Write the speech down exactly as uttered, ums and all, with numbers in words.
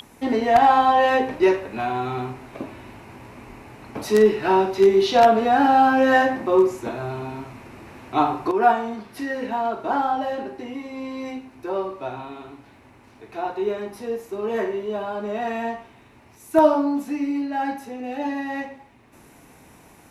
你呀嘞别那，只好只想你呀嘞不散，啊，果然只好把嘞么地都办，卡的眼只所嘞呀呢，送起来听呢。